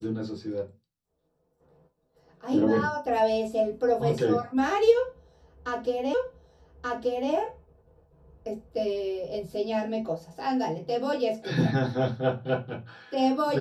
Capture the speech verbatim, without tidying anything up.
de una sociedad. Ahí Pero va bueno. otra vez el profesor okay. Mario a querer, a querer este, enseñarme cosas. Ándale, te voy a escuchar. Te voy